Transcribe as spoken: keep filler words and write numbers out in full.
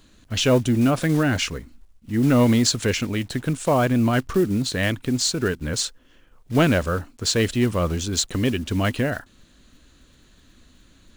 I shall do nothing rashly. You know me sufficiently to confide in my prudence and considerateness whenever the safety of others is committed to my care.